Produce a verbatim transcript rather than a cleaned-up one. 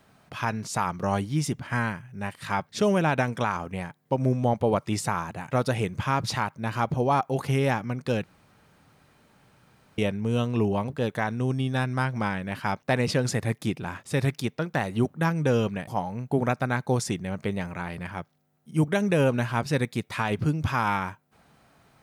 หนึ่งพันสามร้อยยี่สิบห้า นะครับช่วงเวลาดังกล่าวเนี่ยมุมมองประวัติศาสตร์อะเราจะเห็นภาพชัดนะครับเพราะว่าโอเคอะมันเกิดเปลี่ยนเมืองหลวงเกิดการนู่นนี่นั่นมากมายนะครับแต่ในเชิงเศรษฐกิจล่ะเศรษฐกิจตั้งแต่ยุคดั้งเดิมเนี่ยของกรุงรัตนโกสินทร์เนี่ยมันเป็นอย่างไรนะครับยุคดั้งเดิมนะครับเศรษฐกิจไทยพึ่งพา